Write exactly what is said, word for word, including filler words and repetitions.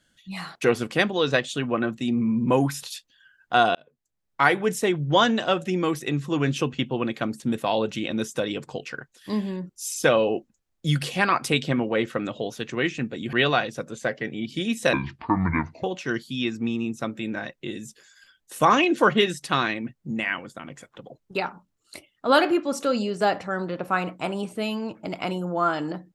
Yeah. Joseph Campbell is actually one of the most, uh, I would say one of the most influential people when it comes to mythology and the study of culture. Mm-hmm. So you cannot take him away from the whole situation, but you realize that the second he, he said primitive culture, he is meaning something that is fine for his time, now is not acceptable. Yeah. A lot of people still use that term to define anything and anyone